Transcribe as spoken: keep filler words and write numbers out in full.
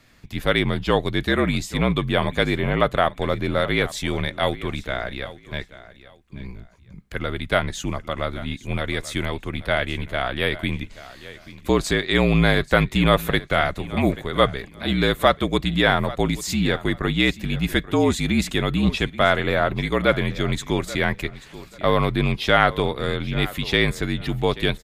Ti faremo il gioco dei terroristi, non dobbiamo cadere nella trappola della reazione autoritaria. Ecco. Per la verità nessuno ha parlato di una reazione autoritaria in Italia e quindi forse è un tantino affrettato. Comunque, vabbè, il Fatto Quotidiano, polizia, quei proiettili difettosi rischiano di inceppare le armi. Ricordate nei giorni scorsi anche avevano denunciato eh, l'inefficienza dei giubbotti